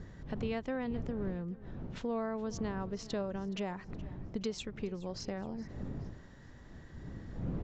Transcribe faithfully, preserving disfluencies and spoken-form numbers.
At the other end of the room, Flora was now bestowed on Jack, the disreputable sailor.